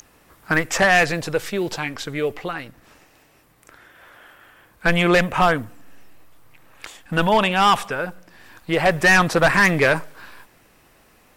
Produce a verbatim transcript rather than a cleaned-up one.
and it tears into the fuel tanks of your plane. And you limp home. And the morning after, you head down to the hangar